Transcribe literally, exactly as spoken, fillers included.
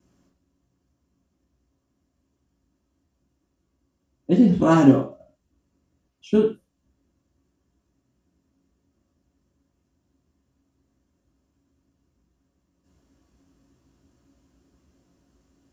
Él es raro. Yo